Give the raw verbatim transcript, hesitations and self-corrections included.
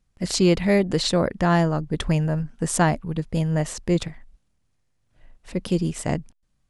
If she had heard the short dialogue between them, the sight would have been less bitter. For Kitty said,